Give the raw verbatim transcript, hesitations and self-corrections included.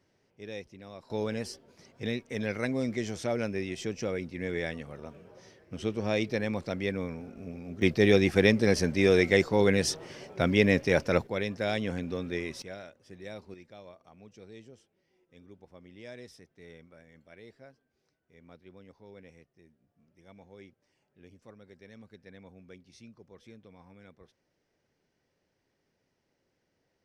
Era destinado a jóvenes en el, en el rango en que ellos hablan de dieciocho a veintinueve años, ¿verdad? Nosotros ahí tenemos también un, un criterio diferente en el sentido de que hay jóvenes también este, hasta los cuarenta años en donde se, ha, se le ha adjudicado a, a muchos de ellos en grupos familiares, este, en, en parejas, en matrimonios jóvenes, este, digamos hoy los informes que tenemos que tenemos un veinticinco por ciento más o menos.